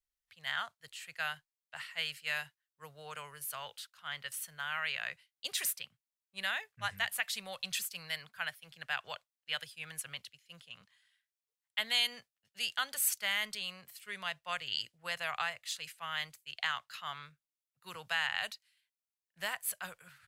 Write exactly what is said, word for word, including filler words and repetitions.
pin out the trigger, behavior, reward or result kind of scenario interesting, you know? Like mm-hmm. that's actually more interesting than kind of thinking about what the other humans are meant to be thinking. And then the understanding through my body whether I actually find the outcome good or bad, that's a